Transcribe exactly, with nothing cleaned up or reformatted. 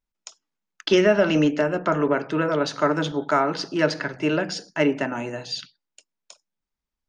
Queda delimitada per l'obertura de les cordes vocals i els cartílags aritenoides.